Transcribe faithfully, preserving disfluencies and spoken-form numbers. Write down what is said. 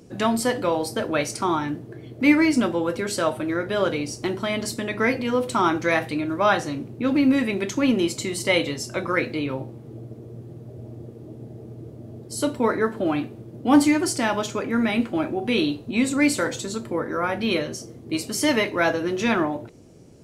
Don't set goals that waste time. Be reasonable with yourself and your abilities, and plan to spend a great deal of time drafting and revising. You'll be moving between these two stages a great deal. Support your point. Once you have established what your main point will be, use research to support your ideas. Be specific rather than general.